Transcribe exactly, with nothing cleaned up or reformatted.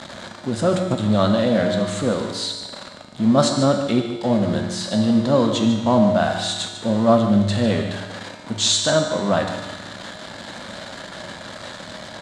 without putting on airs or frills. You must not ape ornaments and indulge in bombast or rhodomontade, which stamp aright